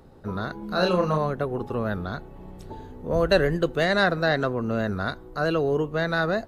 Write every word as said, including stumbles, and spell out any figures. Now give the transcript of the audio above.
என்ன அதில் ஒன்று உங்ககிட்ட கொடுத்துருவேன்னா, உங்கள்கிட்ட ரெண்டு பேனா இருந்தால் என்ன பண்ணுவேன்னா அதில் ஒரு பேனாவை